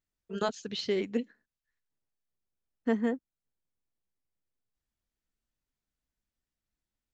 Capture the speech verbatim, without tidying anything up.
Nasıl bir şeydi? Hı hı.